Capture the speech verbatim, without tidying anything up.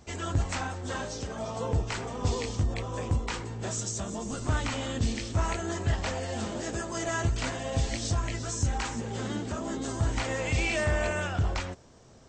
On the top-notch stroll, that's the summer with Miami. Bottle in the air, living without a care. Shawty beside me, going through a hair. Yeah.